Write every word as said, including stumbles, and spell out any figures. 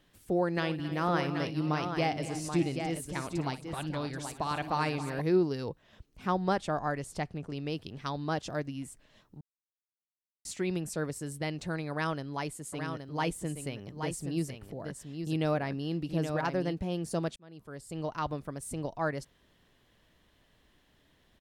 four ninety-nine that you might get as a student discount to like bundle your Spotify and your Hulu. How much are artists technically making? How much are these streaming services then turning around and licensing around and licensing, licensing this music for? This music you know for. what I mean? Because you know rather I mean? than paying so much money for a single album from a single artist,